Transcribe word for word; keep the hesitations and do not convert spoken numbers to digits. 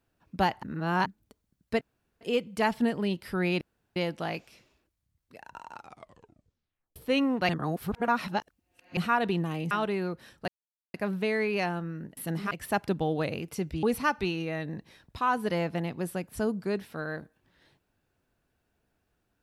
but, uh, but it definitely created like uh, thing like how to be nice, how to like, like a very um and acceptable way to be always happy and positive. And it was like so good for